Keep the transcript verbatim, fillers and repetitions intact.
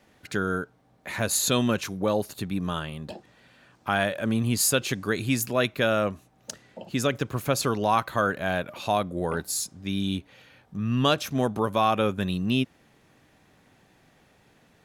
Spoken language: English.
character has so much wealth to be mined. I, I mean, he's such a great. He's like uh, he's like the Professor Lockhart at Hogwarts. The much more bravado than he needs.